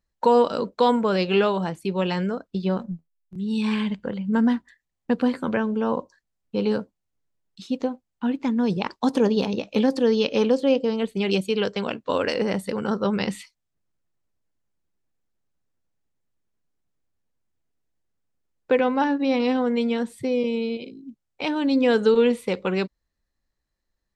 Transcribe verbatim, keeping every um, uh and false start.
co- combo de globos así volando. Y yo, miércoles, mamá, ¿me puedes comprar un globo? Y yo le digo, hijito, ahorita no, ya, otro día, ya, el otro día, el otro día que venga el señor y así lo tengo al pobre desde hace unos dos meses. Pero más bien es un niño, sí, es un niño dulce, porque